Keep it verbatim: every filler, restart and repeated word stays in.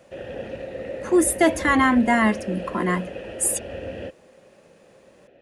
پوست تنم درد می کند.